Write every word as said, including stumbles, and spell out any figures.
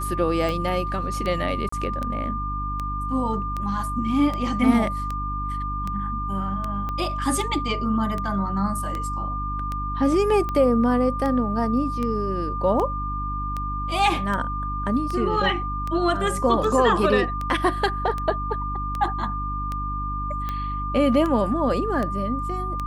する親いないかもしれないですけどね。そうまあね、いやでも、ね、なんかえ初めて生まれたのは何歳ですか？初めて生まれたのがにじゅうご？えなあにじゅうろく。すごい。もう私今年だそれ。えでももう今全然